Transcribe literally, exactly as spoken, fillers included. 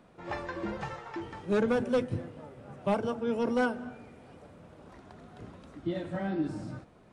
Hürmetlik barlık Uygurlar. Dear friends,